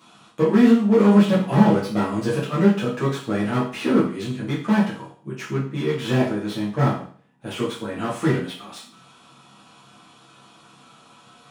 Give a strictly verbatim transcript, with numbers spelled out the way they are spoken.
But reason would overstep all its bounds if it undertook to explain how pure reason can be practical, which would be exactly the same problem as to explain how freedom is possible.